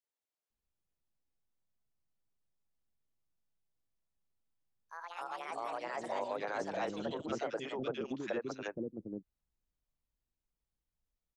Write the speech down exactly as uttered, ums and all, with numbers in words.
اه يعني عايز اه يعني عايز عايز مثلا مثلا بديله بديله بديله ثلاث مثلا.